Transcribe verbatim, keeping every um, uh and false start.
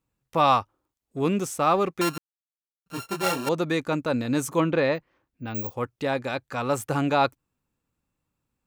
ಯಪ್ಪಾ ಒಂದ್ ಸಾವರ್ ಪೇಜ್ ಪುಸ್ತಕಾ ಓದಬೇಕಂತ ನೆನಸ್ಗೊಂಡ್ರೇ ನಂಗ್ ಹೊಟ್ಯಾಗ ಕಲಸದ್ಹಂಗ ಆಗ್ತದ.